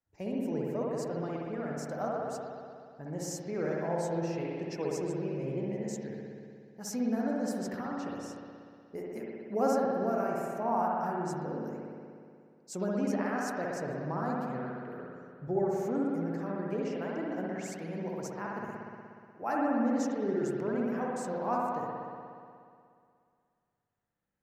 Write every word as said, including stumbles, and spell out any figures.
painfully focused on my appearance to others, and this spirit also shaped the choices we made in ministry. Now see, none of this was conscious. It, it wasn't what I thought I was building. So when these aspects of my character bore fruit in the congregation, I didn't understand what was happening. Why were ministry leaders burning out so often?